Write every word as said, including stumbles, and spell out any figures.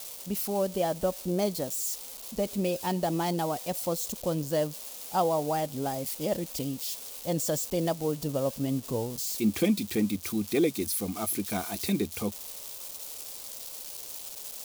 before they adopt measures that may undermine our efforts to conserve our wildlife heritage and sustainable development goals. In twenty twenty-two, delegates from Africa attended talks